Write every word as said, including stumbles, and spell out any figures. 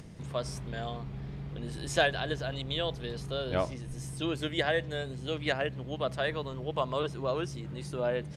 fast mehr. Und es ist halt alles animiert, weißt du? Ja. Das ist so, so wie halt eine, so wie halt ein Roboter Tiger oder ein Roboter Maus aussieht. Nicht so halt